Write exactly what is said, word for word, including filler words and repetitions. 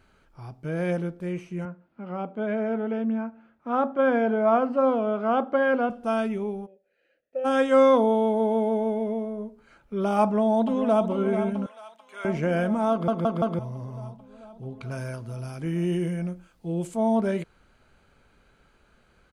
Rappelle tes chiens, rappelle les miens, rappelle Azor, rappelle Taillot, Taillot, la blonde ou la brune que j'aime à regarder au clair de la lune, au fond des